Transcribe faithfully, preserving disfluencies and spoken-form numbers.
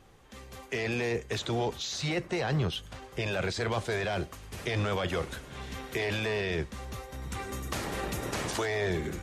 Él eh, estuvo siete años en la Reserva Federal en Nueva York. Él eh, fue